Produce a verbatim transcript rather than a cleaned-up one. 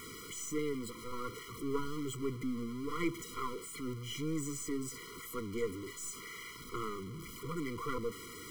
our sins, our wrongs would be wiped out through Jesus' forgiveness. Um, what an incredible